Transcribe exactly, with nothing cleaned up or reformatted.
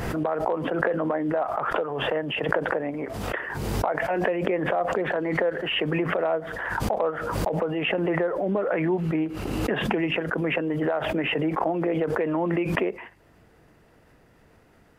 Bar council के नुमाइंदा अख्तर हुसैन शिरकत करेंगे। पाकिस्तान तहरीक इंसाफ के सेनेटर शिबली फराज और अपोजिशन लीडर उमर अयूब भी इस जुडिशल कमीशन इजलास में शरीक होंगे, जबकि नून लीग के